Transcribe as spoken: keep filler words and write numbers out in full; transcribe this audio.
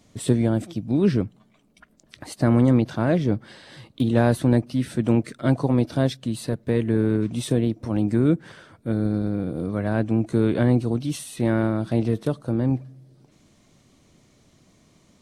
Ce viref qui bouge, c'est un moyen métrage. Il a à son actif donc un court métrage qui s'appelle euh, Du soleil pour les gueux. Euh, voilà, donc euh, Alain Guiraudis, c'est un réalisateur quand même